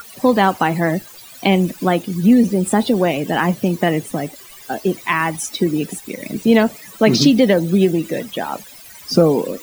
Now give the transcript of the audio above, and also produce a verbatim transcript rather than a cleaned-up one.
pulled out by her and like used in such a way that I think that it's like uh, it adds to the experience, you know, like mm-hmm. she did a really good job. So